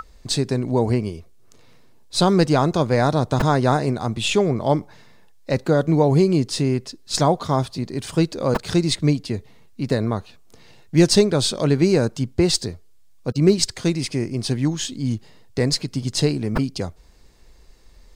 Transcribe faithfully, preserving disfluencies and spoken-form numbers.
til Den Uafhængige. Sammen med de andre værter, der har jeg en ambition om at gøre Den Uafhængige til et slagkraftigt, et frit og et kritisk medie i Danmark. Vi har tænkt os at levere de bedste og de mest kritiske interviews i danske digitale medier.